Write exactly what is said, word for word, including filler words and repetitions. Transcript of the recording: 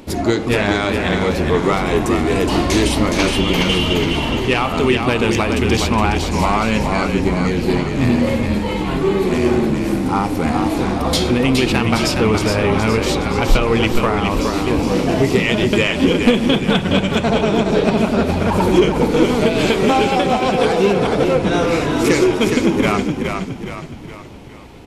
It's good, yeah, good yeah, and it was a variety. We had traditional African music. Yeah, after we played those like traditional modern African music and, and Afro. And the English ambassador was there, you know, which I felt really proud. We can edit that. Get up, get up, get up.